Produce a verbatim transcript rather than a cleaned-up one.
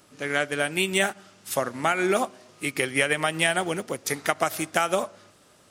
integral de las niñas, formarlos y que el día de mañana, bueno, pues estén capacitados